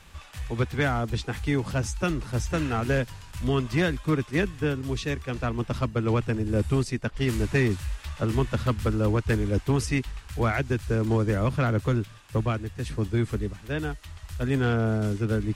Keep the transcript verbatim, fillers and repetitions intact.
وبالطبيعة باش نحكيو خاصة خاصة على مونديال كرة اليد، المشاركة نتاع المنتخب الوطني التونسي، تقييم نتائج المنتخب الوطني التونسي وعدة مواضيع أخرى. على كل وبعد نكتشفوا الضيوف اللي بحذانا. خلينا زاد